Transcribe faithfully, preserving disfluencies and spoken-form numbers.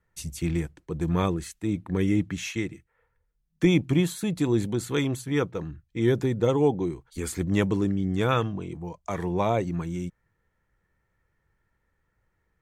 десяти лет подымалась ты к моей пещере. Ты присытилась бы своим светом и этой дорогою, если б не было меня, моего орла и моей